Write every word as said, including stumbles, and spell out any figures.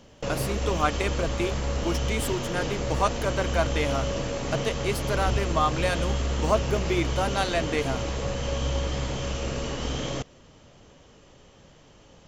ਅਸੀਂ ਤੁਹਾਡੇ ਪ੍ਰਤੀ ਪੁਸ਼ਟੀ ਸੂਚਨਾ ਦੀ ਬਹੁਤ ਕਦਰ ਕਰਦੇ ਹਾਂ ਅਤੇ ਇਸ ਤਰ੍ਹਾਂ ਦੇ ਮਾਮਲਿਆਂ ਨੂੰ ਬਹੁਤ ਗੰਭੀਰਤਾ ਨਾਲ ਲੈਂਦੇ ਹਾਂ।